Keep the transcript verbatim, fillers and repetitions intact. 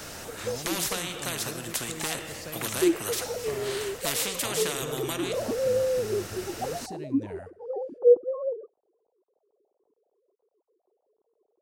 防災対策についてお答えください。新潮社も丸い